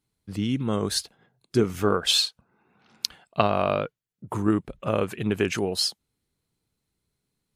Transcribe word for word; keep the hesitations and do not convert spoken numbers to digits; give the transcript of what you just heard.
the most diverse uh, group of individuals